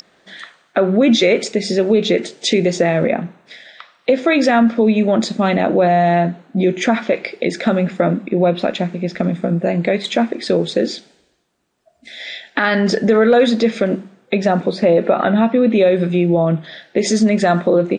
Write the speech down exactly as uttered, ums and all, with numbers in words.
a widget, this is a widget to this area. If, for example, you want to find out where your traffic is coming from, your website traffic is coming from, then go to traffic sources. And there are loads of different examples here, but I'm happy with the overview one. This is an example of the